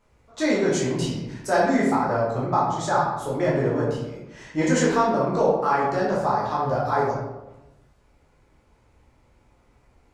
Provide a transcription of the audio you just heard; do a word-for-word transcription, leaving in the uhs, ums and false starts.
这一个群体在律法的捆绑之下所面对的问题，也就是他能够 identify 他们的 idol。